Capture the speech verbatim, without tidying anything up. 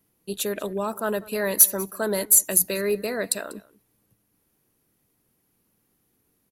Featured a walk-on appearance from Clements as Barry Baritone.